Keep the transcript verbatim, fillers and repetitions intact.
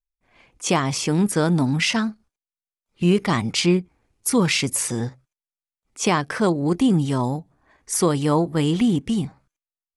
甲雄则农商，予感之，作是辞。甲克无定由，所由为利病。